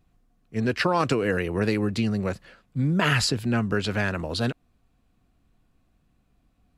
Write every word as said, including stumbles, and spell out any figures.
in the Toronto area where they were dealing with massive numbers of animals. And